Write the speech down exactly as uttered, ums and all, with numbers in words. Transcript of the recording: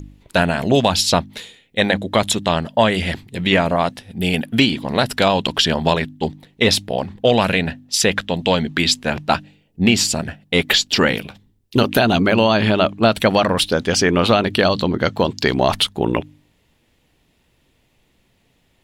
tänään luvassa. Ennen kuin katsotaan aihe ja vieraat, niin viikon lätkäautoksi on valittu Espoon Olarin sekton toimipisteeltä Nissan X-Trail. No tänään meillä on aiheena lätkävarusteet ja siinä olisi ainakin auto, mikä konttiin mahtuisi kunnolla.